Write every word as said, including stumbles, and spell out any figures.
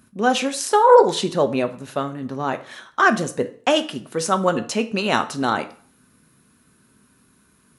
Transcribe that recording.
"Bless your soul," she told me over the phone in delight. "I've just been aching for someone to take me out tonight."